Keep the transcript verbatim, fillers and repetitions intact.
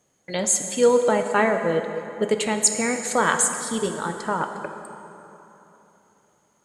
furnace fueled by firewood with a transparent flask heating on top.